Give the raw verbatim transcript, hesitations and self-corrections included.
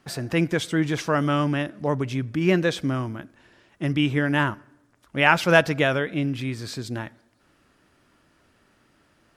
And think this through just for a moment. Lord, would you be in this moment and be here now? We ask for that together in Jesus' name.